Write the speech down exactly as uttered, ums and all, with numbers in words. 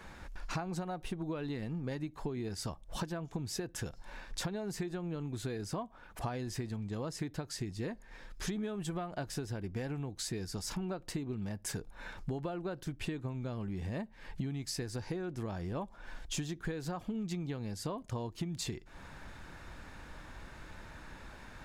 항산화 피부관리엔 메디코이에서 화장품 세트, 천연세정연구소에서 과일세정제와 세탁세제, 프리미엄 주방 액세서리 베르녹스에서 삼각 테이블 매트, 모발과 두피의 건강을 위해 유닉스에서 헤어드라이어, 주식회사 홍진경에서 더 김치,